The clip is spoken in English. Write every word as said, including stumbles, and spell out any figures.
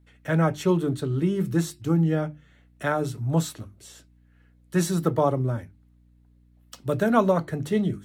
and our children to leave this dunya as Muslims. This is the bottom line. But then Allah continues.